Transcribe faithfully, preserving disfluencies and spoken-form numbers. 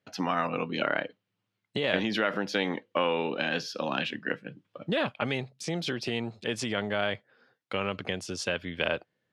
tomorrow it'll be all right. Yeah. And he's referencing O as Elijah Griffin. But. Yeah. I mean, seems routine. It's a young guy going up against a savvy vet.